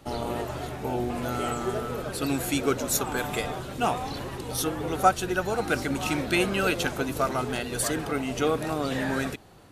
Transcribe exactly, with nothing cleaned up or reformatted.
o una... sono un figo giusto perché. No, lo faccio di lavoro perché mi ci impegno e cerco di farlo al meglio, sempre, ogni giorno, ogni momento.